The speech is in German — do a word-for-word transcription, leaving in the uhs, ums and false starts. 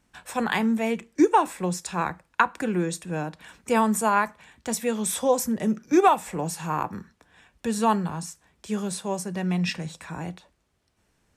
von einem Weltüberflusstag abgelöst wird, der uns sagt, dass wir Ressourcen im Überfluss haben, besonders die Ressource der Menschlichkeit.